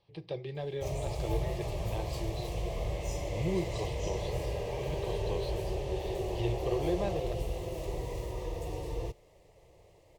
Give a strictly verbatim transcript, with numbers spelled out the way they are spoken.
También abrieron unas cadenas de gimnasios muy costosas, muy costosas. Y el problema de las